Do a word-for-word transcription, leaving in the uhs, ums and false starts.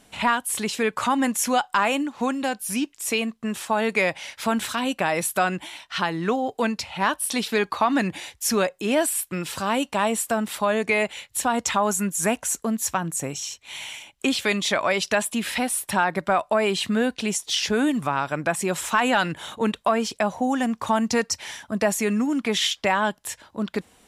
Herzlich willkommen zur hundertsiebzehnten Folge von Freigeistern. Hallo und herzlich willkommen zur ersten Freigeistern-Folge zweitausendsechsundzwanzig. Ich wünsche euch, dass die Festtage bei euch möglichst schön waren, dass ihr feiern und euch erholen konntet und dass ihr nun gestärkt und